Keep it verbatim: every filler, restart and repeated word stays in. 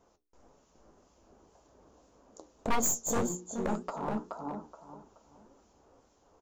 Прости, пока.